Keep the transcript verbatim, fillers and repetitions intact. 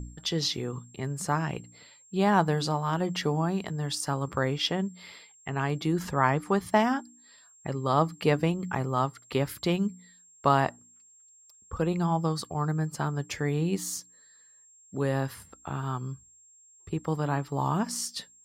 touches you inside. Yeah, there's a lot of joy and there's celebration, and I do thrive with that. I love giving. I love gifting, but putting all those ornaments on the trees with um, people that I've lost,